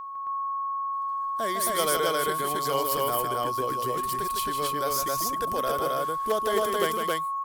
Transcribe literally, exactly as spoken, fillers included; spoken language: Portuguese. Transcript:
É isso, é galera. Isso, galera. Chegamos, Chegamos ao final, final do episódio de perspectiva da segunda temporada do Até Aí Tudo Bem.